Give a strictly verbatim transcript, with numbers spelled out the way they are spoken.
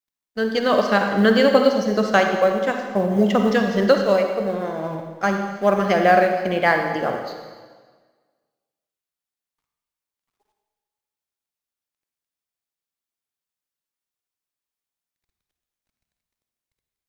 No entiendo, o sea, no entiendo cuántos acentos hay, tipo, hay muchas, como muchos, muchos acentos o es como hay formas de hablar en general, digamos.